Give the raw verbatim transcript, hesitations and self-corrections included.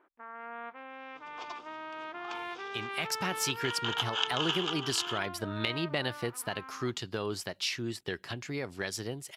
In Expat Secrets, Mikkel elegantly describes the many benefits that accrue to those that choose their country of residence